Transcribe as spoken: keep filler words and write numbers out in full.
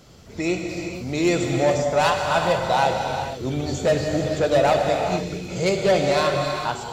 ter mesmo, mostrar a verdade. E o Ministério Público Federal tem que reganhar as